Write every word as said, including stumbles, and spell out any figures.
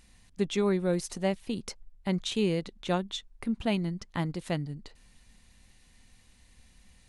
The jury rose to their feet and cheered judge, complainant, and defendant.